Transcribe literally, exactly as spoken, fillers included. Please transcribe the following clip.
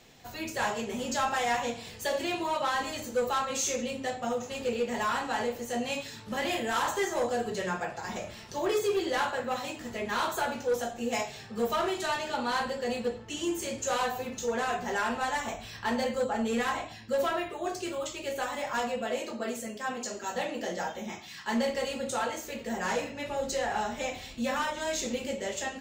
Feet से आगे नहीं जा पाया है। सक्रिय मुंह वाली इस गुफा में शिवलिंग तक पहुंचने के लिए ढलान वाले फिसलने भरे रास्ते से होकर गुजरना पड़ता है। थोड़ी सी भी लापरवाही खतरनाक साबित हो सकती है। गुफा में जाने का मार्ग करीब तीन से चार फीट चौड़ा और ढलान वाला है। अंदर खूब अंधेरा है। गुफा में टॉर्च की रोशनी के सहारे आगे बढ़े तो बड़ी संख्या में चमगादड़ निकल जाते हैं। अंदर करीब चालीस फीट गहराई में पहुंचे है। यहाँ जो है शिवलिंग के दर्शन